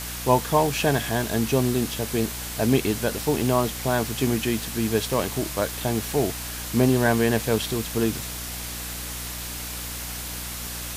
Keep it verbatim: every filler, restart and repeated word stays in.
While Kyle Shanahan and John Lynch have been admitted that the forty-niners plan for Jimmy G to be their starting quarterback came before, many around the N F L still to believe the